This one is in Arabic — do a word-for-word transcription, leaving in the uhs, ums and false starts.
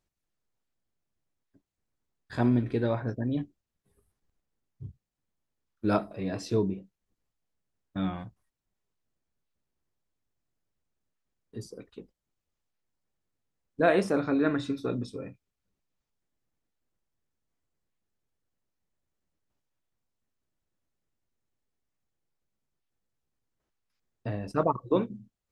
خمن كده واحدة تانية. لا، هي اثيوبيا. اه. اسأل كده. لا، اسأل، خلينا ماشيين سؤال بسؤال. آه سبعة أظن.